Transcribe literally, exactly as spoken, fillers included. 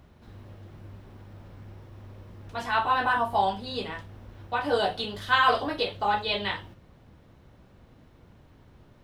เมื่อเช้าป้าแม่บ้านเขาฟ้องพี่นะว่าเธอกินข้าวแล้วก็ไม่เก็บตอนเย็นน่ะ